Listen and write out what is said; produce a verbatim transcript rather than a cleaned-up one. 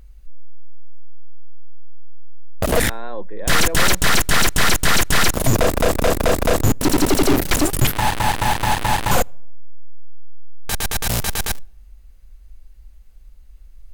Ah, ok. Ah, mira, bueno.